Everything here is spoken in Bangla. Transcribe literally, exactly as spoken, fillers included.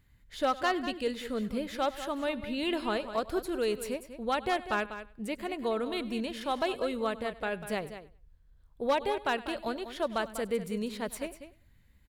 সকাল বিকেল সন্ধে সবসময় ভিড় হয় অথচ রয়েছে ওয়াটার পার্ক যেখানে গরমের দিনে সবাই ওই ওয়াটার পার্ক যায়। ওয়াটার পার্কে অনেক সব বাচ্চাদের জিনিস আছে।